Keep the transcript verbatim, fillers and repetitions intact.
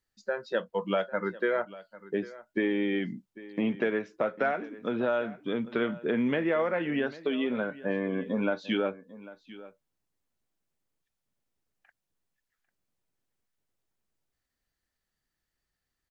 distancia por la carretera este interestatal, o sea, entre en media hora yo ya estoy en la, en, en la ciudad.